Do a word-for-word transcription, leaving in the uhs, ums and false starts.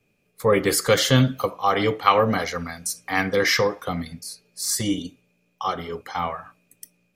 For a discussion of audio power measurements and their shortcomings, see audio power.